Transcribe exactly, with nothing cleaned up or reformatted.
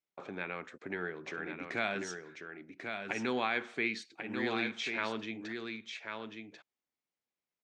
in that entrepreneurial journey, that because, entrepreneurial journey because I know I've faced I know really I've challenging, faced really challenging times.